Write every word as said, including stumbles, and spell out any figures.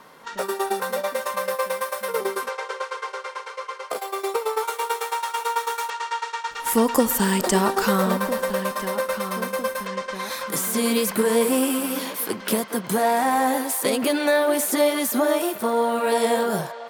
Vocalfy dot com. The city's great, forget the past, thinking that we stay this way forever.